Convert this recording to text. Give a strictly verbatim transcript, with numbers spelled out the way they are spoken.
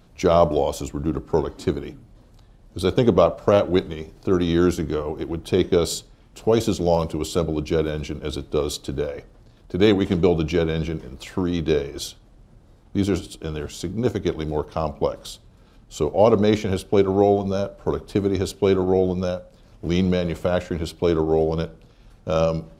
job losses were due to productivity. As I think about Pratt Whitney thirty years ago, it would take us twice as long to assemble a jet engine as it does today. Today we can build a jet engine in three days. These are, and they're significantly more complex. So automation has played a role in that, productivity has played a role in that, lean manufacturing has played a role in it. Um,